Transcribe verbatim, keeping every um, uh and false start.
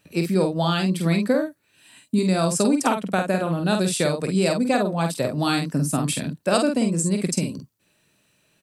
if you're a wine drinker. You know, so we talked about that on another show. But yeah, we got to watch that wine consumption. The other thing is nicotine.